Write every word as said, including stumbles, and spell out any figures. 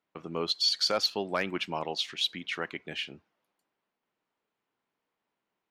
of the most successful language models for speech recognition.